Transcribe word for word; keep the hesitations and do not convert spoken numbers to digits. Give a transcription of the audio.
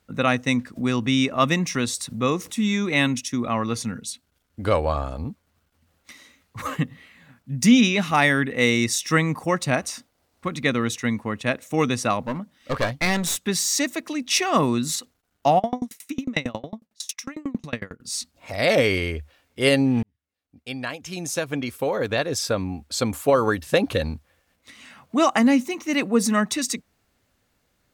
that I think will be of interest both to you and to our listeners. Go on. Dee hired a string quartet, put together a string quartet for this album. Okay. And specifically chose all female string players. Hey, in in nineteen seventy-four, that is some some forward thinking. Well, and I think that it was an artistic